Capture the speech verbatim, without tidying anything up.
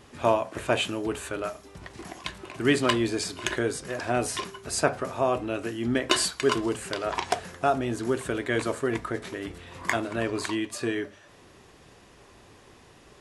part professional wood filler. The reason I use this is because it has a separate hardener that you mix with the wood filler. That means the wood filler goes off really quickly and enables you to